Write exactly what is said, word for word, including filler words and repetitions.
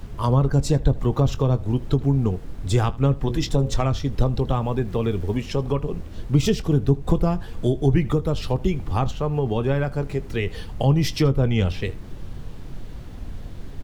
আমার কাছে একটা প্রকাশ করা গুরুত্বপূর্ণ যে আপনার প্রতিষ্ঠান ছাড়া সিদ্ধান্তটা আমাদের দলের ভবিষ্যৎ গঠন, বিশেষ করে দক্ষতা ও অভিজ্ঞতার সঠিক ভারসাম্য বজায় রাখার ক্ষেত্রে অনিশ্চয়তা নিয়ে আসে।